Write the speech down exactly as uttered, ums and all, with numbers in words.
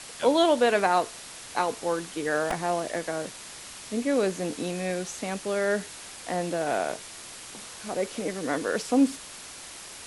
a little bit of out, outboard gear. I had like, like a, I think it was an Emu sampler and uh, God, I can't even remember some